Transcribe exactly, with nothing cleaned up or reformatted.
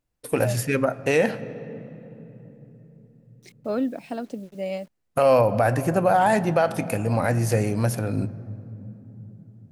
تدخل اساسيه بقى ايه. بقول بقى حلاوة البدايات. اه بعد كده بقى عادي بقى بتتكلموا عادي زي مثلا